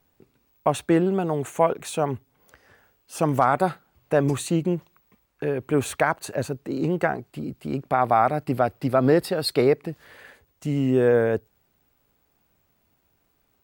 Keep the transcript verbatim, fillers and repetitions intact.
at spille med nogle folk, som, som var der, da musikken øh, blev skabt. Altså, det er ikke engang, de, de ikke bare var der, de var, de var med til at skabe det. De, øh,